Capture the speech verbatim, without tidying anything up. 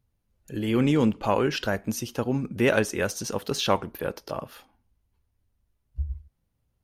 Leonie und Paul streiten sich darum, wer als erstes auf das Schaukelpferd darf.